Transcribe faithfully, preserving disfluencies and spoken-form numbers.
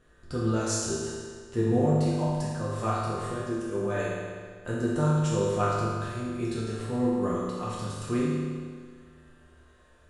The less it, the more the optical factor faded away, and the tactual factor came into the foreground after three.